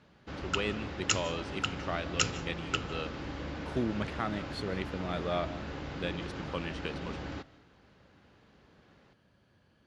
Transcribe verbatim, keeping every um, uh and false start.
to win, because if you try learning any of the cool mechanics or anything like that, then you just be punished, get as much